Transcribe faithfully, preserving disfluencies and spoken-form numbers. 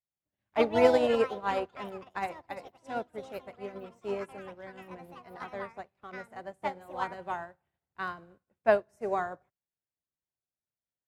I really like, and I, I so appreciate that U M U C is in the room, and, and others like Thomas Edison, a lot of our um, folks who are